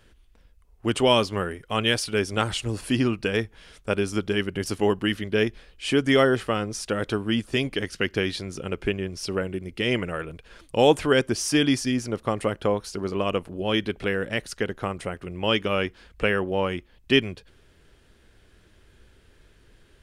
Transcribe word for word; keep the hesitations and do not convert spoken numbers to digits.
which was, Murray, on yesterday's National Field Day, that is the David Nucifora briefing day, should the Irish fans start to rethink expectations and opinions surrounding the game in Ireland? All throughout the silly season of contract talks, there was a lot of why did player X get a contract when my guy, player Y, didn't?